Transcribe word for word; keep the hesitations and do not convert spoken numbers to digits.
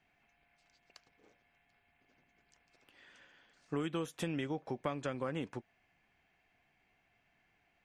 로이드 오스틴 미국 국방장관이 북